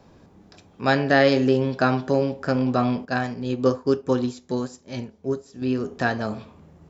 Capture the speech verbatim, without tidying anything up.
Mandai Link, Kampong Kembangan Neighbourhood Police Post and Woodsville Tunnel.